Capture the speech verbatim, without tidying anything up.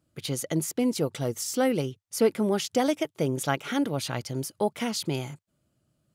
Temperatures and spins your clothes slowly so it can wash delicate things like hand wash items or cashmere.